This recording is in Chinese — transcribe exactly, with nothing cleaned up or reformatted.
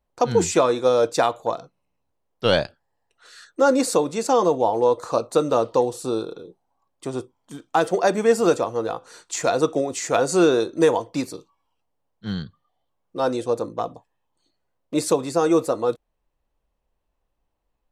它不需要一个加宽。嗯、对，那你手机上的网络可真的都是，就是按从 I P v 四 的角度上讲，全是公，全是内网地址。嗯，那你说怎么办吧？你手机上又怎么？